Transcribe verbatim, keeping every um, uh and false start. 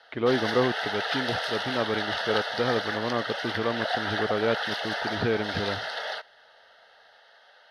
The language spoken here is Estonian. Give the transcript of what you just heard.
Kilo Oigam rõhutab, et kindlasti tuleb hinnapäringus pöörata tähelepanu vana katuse lammutamise korral jäätmete utiliseerimisele.